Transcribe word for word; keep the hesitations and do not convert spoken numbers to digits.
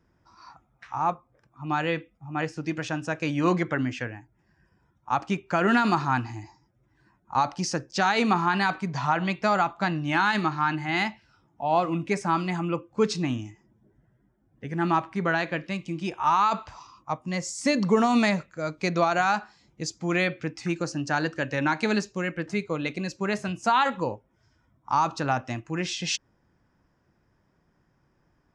आप हमारे हमारी स्तुति प्रशंसा के योग्य परमेश्वर हैं। आपकी करुणा महान है, आपकी सच्चाई महान है, आपकी धार्मिकता और आपका न्याय महान है, और उनके सामने हम लोग कुछ नहीं हैं। लेकिन हम आपकी बड़ाई करते हैं क्योंकि आप अपने सिद्ध गुणों में के द्वारा इस पूरे पृथ्वी को संचालित करते हैं। ना केवल इस पूरे पृथ्वी को, लेकिन इस पूरे संसार को आप चलाते हैं। पूरे